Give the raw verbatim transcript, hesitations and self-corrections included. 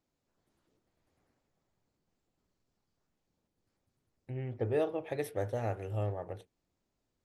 مم، طب ايه اغرب حاجة سمعتها عن الهرم عامة؟